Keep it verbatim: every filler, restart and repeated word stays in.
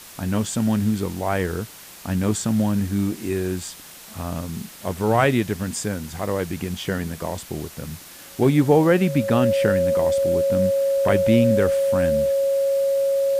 I know someone who's a liar. I know someone who is um, a variety of different sins. How do I begin sharing the gospel with them? Well, you've already begun sharing the gospel with them by being their friend.